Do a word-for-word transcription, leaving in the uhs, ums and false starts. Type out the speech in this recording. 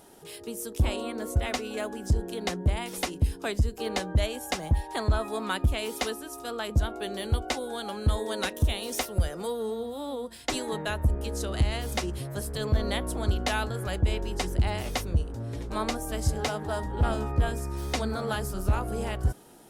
B two K in the stereo, we juke in the backseat or juke in the basement. In love with my K-Swiss, this feel like jumping in the pool and I'm knowing I can't swim. Ooh, you about to get your ass beat for stealing that twenty dollars like baby just ask me. Mama said she love, love, loved us. When the lights was off, we had to